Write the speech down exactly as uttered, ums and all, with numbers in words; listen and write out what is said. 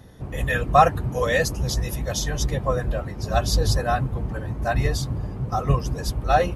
En el Parc Oest, les edificacions que poden realitzar-se seran complementàries a l'ús d'esplai